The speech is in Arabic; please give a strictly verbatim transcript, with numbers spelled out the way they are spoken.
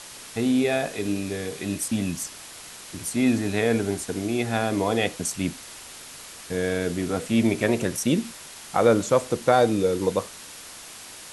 هي السيلز. السيلز اللي هي اللي بنسميها موانع التسريب. آه، بيبقى فيه ميكانيكال سيل على الشافت بتاع المضخة.